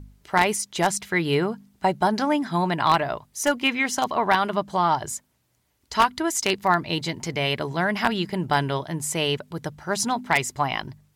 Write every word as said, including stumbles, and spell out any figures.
Priced just for you by bundling home and auto, so give yourself a round of applause. Talk to a State Farm agent today to learn how you can bundle and save with the Personal Price Plan.